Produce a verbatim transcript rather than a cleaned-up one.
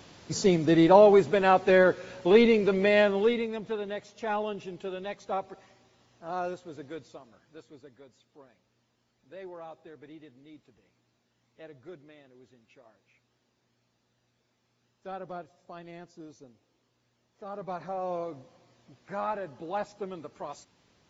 It seemed that he'd always been out there leading the men, leading them to the next challenge and to the next opportunity. Uh, this was a good summer. This was a good spring. They were out there, but he didn't need to be. He had a good man who was in charge. Thought about finances and thought about how God had blessed him and the prosperity